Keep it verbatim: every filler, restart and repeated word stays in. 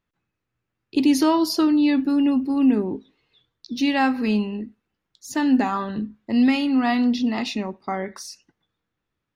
It is also near Boonoo Boonoo, Girraween, Sundown and Main Range National Parks.